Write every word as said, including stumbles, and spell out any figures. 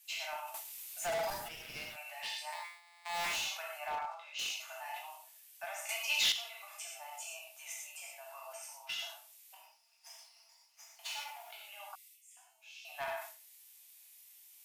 Вчера заботливый ветром дождя, нащупанный работающим фонарем, разглядеть что-либо в темноте действительно было сложно. Нечаянно привлек сам мужчина.